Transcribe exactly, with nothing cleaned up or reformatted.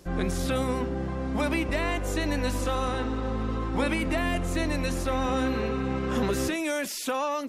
And soon we'll be dancing in the sun. We'll be dancing in the sun. I'ma sing your song